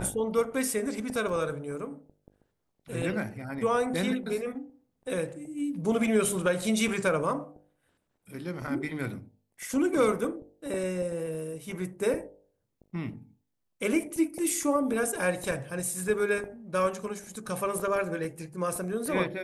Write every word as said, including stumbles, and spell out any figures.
Son dört beş senedir hibrit arabalara biniyorum. Öyle Ee, mi? Yani Şu ben anki biraz benim, evet, bunu bilmiyorsunuz, ben ikinci hibrit arabam. öyle mi? Ha, bilmiyordum. Şunu gördüm ee, hibritte. Hı. Elektrikli şu an biraz erken. Hani sizde böyle daha önce konuşmuştuk, kafanızda vardı böyle elektrikli mi alsam diyorsunuz ama Evet,